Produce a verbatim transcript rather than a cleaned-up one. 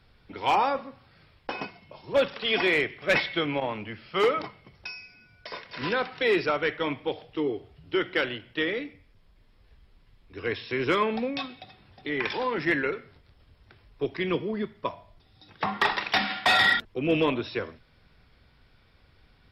grave, retirez prestement du feu, nappez avec un porto de qualité, graissez un moule et rangez-le pour qu'il ne rouille pas au moment de servir.